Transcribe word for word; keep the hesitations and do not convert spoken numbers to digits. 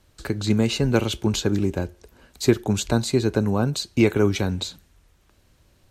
que eximeixen de responsabilitat, circumstàncies atenuants i agreujants.